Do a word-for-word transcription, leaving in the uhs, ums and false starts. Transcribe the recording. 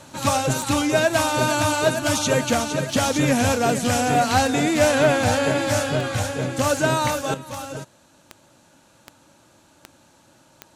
خواست توی رزم شکم شبیه رزم علیه تازه اول